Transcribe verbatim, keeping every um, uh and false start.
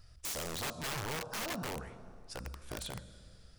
Sums up my whole allegory, said the professor.